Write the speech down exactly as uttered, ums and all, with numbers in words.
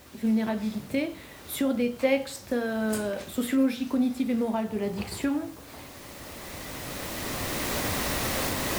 vulnérabilité sur des textes euh, sociologie cognitive et morale de l'addiction.